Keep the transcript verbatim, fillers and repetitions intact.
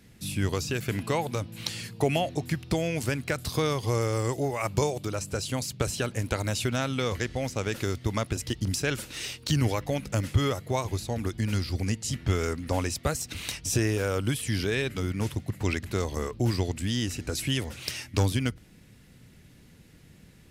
Sur C F M Corde, comment occupe-t-on vingt-quatre heures euh, à bord de la Station Spatiale Internationale? Réponse avec euh, Thomas Pesquet himself, qui nous raconte un peu à quoi ressemble une journée type euh, dans l'espace. C'est euh, le sujet de notre coup de projecteur euh, aujourd'hui, et c'est à suivre dans une